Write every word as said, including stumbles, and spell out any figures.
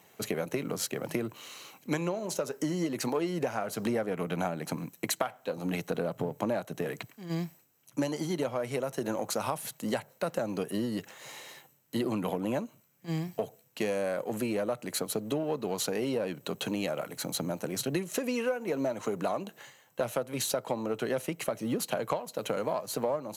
Så skrev jag en till och så skrev jag en till. Men någonstans i, liksom, och i det här så blev jag då den här liksom, experten som du hittade där på, på nätet, Erik. Mm. Men i det har jag hela tiden också haft hjärtat ändå i, i underhållningen. Mm. Och, och velat liksom, så då och då så är jag ute och turnerar liksom, som mentalist. Och det förvirrar en del människor ibland. Därför att vissa kommer och tror, jag fick faktiskt just här i Karlstad tror jag det var, så var det någon